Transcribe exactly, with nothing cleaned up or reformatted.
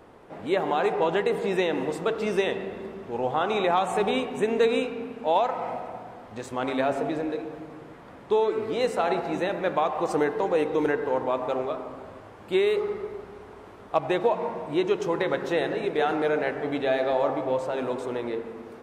ये हमारी पॉजिटिव चीज़ें हैं, मुस्बत चीज़ें हैं। तो रूहानी लिहाज से भी ज़िंदगी और जिस्मानी लिहाज से भी ज़िंदगी। तो ये सारी चीज़ें, अब मैं बात को समेटता हूँ, मैं एक दो मिनट और बात करूँगा कि अब देखो ये जो छोटे बच्चे हैं ना, ये बयान मेरा नेट पे भी जाएगा और भी बहुत सारे लोग सुनेंगे